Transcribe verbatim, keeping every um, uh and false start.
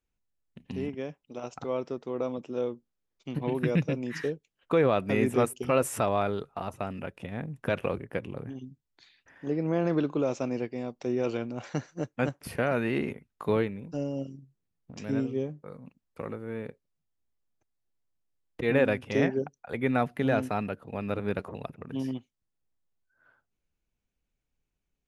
हम्म, ठीक है, लास्ट बार तो थोड़ा मतलब हो गया था नीचे। कोई बात नहीं, अभी इस बार देखते थोड़ा हैं। सवाल आसान रखे हैं, कर लोगे कर लोगे। हम्म, लेकिन मैंने बिल्कुल आशा नहीं रखे हैं, आप तैयार रहना। अच्छा जी, कोई नहीं। हाँ, मैंने ठीक है। तो थोड़े से टेढ़े हम्म, रखे हैं, ठीक है। लेकिन आपके लिए हम्म। आसान रखूंगा, नरमी रखूंगा थोड़ी सी। हम्म।